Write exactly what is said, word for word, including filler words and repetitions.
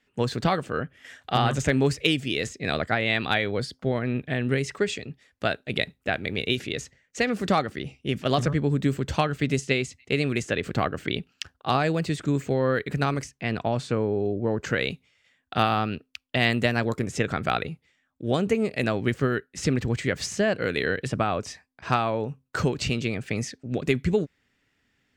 most photographer. Uh, mm-hmm. Just like most atheists, you know, like I am, I was born and raised Christian. But again, that made me an atheist. Same with photography. If lots mm-hmm. of people who do photography these days, they didn't really study photography. I went to school for economics and also world trade. Um, and then I work in the Silicon Valley. One thing, you know, refer similar to what you have said earlier is about how code changing and things, they, people